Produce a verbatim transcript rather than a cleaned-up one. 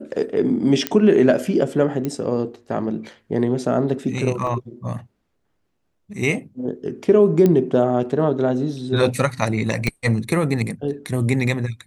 مش كل، لا، في افلام حديثه اه تتعمل. يعني مثلا عندك في كيرة ايه اه والجن. اه ايه. كيرة والجن بتاع كريم عبد العزيز. لو اتفرجت عليه لا جامد، كيرة والجن جامد، كيرة والجن جامد أوي.